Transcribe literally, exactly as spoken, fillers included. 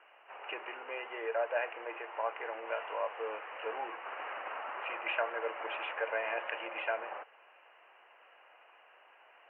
के दिल में ये इरादा है कि मैं इसे पा के रहूँगा, तो आप ज़रूर उसी दिशा में अगर कोशिश कर रहे हैं, सही दिशा में,